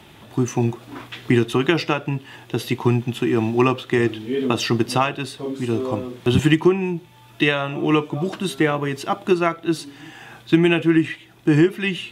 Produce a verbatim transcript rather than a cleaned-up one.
Prüfung wieder zurückerstatten, dass die Kunden zu ihrem Urlaubsgeld, was schon bezahlt ist, wiederkommen. Also für die Kunden, der ein Urlaub gebucht ist, der aber jetzt abgesagt ist, sind wir natürlich behilflich.